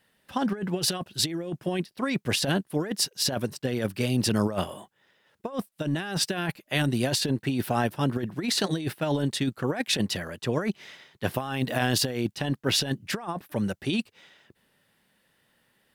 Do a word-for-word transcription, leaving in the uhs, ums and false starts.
Hundred was up zero point three percent for its seventh day of gains in a row. Both the NASDAQ and the S and P five hundred recently fell into correction territory, defined as a ten percent drop from the peak.